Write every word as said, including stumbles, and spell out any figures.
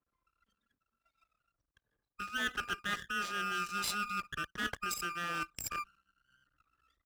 Вот это похоже на ежевика, как называется?